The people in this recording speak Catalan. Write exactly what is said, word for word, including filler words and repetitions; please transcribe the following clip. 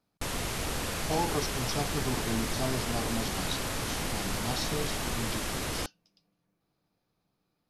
Fou el responsable d'organitzar les normes bàsiques, nomenàcies i longituds.